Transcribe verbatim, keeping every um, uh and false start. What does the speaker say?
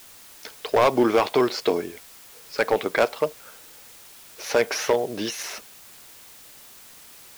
trois boulevard Tolstoï, cinquante-quatre, cinq cent dix